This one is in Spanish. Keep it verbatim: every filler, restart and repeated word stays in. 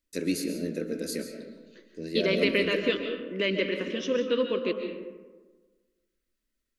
servicio de interpretación. Entonces, y la interpretación, la interpretación sobre todo porque